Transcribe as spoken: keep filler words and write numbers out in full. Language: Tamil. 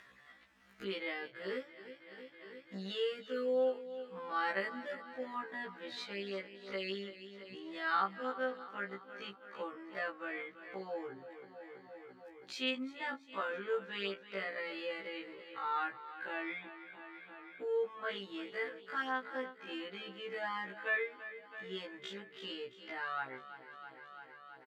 பிறகு ஏதோ மறந்து போன விஷயத்தை ஞாபகப்படுத்திக் கொண்டவள் போல் சின்ன பழுவேட்டரையரின் ஆட்கள் உம்மை எதற்காக தேடுகிறார்கள் என்று கேட்டாள்.